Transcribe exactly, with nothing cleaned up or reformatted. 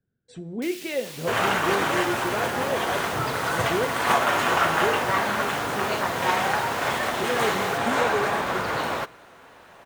this weekend. Hope you enjoyed it. Did I do it? I did it. I did it.